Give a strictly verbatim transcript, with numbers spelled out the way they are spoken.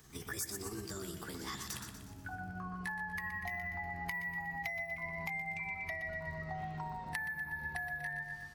in questo mondo o in quell'altro.